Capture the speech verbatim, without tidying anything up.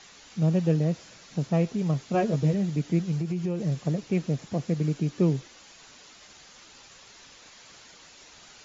Nonetheless, society must strike a balance between individual and collective responsibility too.